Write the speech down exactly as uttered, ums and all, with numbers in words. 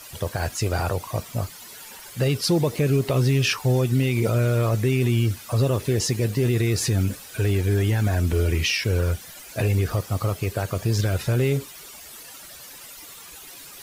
átszivároghatnak. De itt szóba került az is, hogy még a déli, az Arab-félsziget déli részén lévő Jemenből is elindíthatnak rakétákat Izrael felé.